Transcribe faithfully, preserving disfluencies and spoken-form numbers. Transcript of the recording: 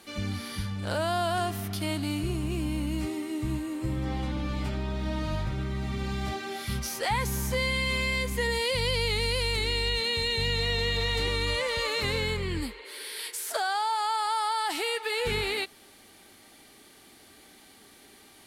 öfkeliyim. Sessizliğin sahibi.